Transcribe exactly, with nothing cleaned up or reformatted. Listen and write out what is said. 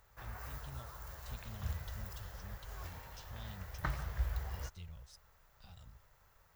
I'm thinking of taking an alternative route and trying to avoid this state of um,